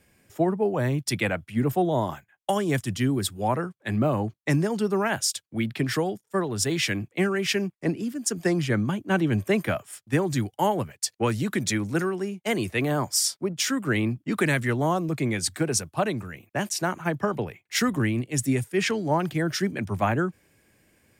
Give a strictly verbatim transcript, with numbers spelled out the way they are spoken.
Affordable way to get a beautiful lawn. All you have to do is water and mow, and they'll do the rest. Weed control, fertilization, aeration, and even some things you might not even think of. They'll do all of it, while you can do literally anything else. With TruGreen, you can have your lawn looking as good as a putting green. That's not hyperbole. TruGreen is the official lawn care treatment provider